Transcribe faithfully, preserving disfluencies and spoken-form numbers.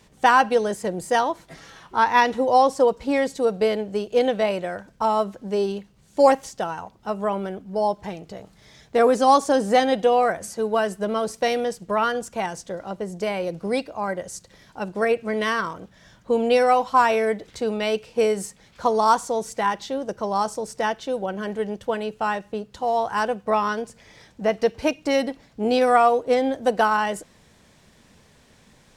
fabulous himself, uh, and who also appears to have been the innovator of the fourth style of Roman wall painting. There was also Zenodorus, who was the most famous bronze caster of his day, a Greek artist of great renown, whom Nero hired to make his colossal statue, the colossal statue, one hundred twenty-five feet tall, out of bronze, that depicted Nero in the guise